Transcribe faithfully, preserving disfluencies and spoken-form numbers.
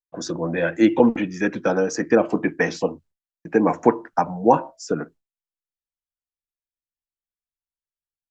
au secondaire. Et comme je disais tout à l'heure, c'était la faute de personne. C'était ma faute à moi seul.